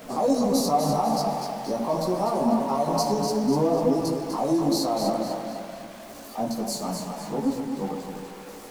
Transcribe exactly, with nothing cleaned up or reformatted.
Eigenschein hat, der kommt hier rein. Eintritt nur mit Eigenschein. Eintrittsschein. Logisch? Logisch.